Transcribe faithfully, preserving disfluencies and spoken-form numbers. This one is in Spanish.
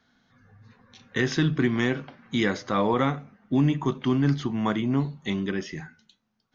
Es el primer y hasta ahora único túnel submarino en Grecia.